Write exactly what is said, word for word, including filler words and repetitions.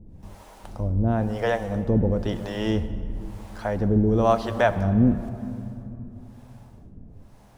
ก่อนหน้านี้ก็ยังทำตัวปกติดีใครจะไปรู้แล้วว่าคิดแบบนั้น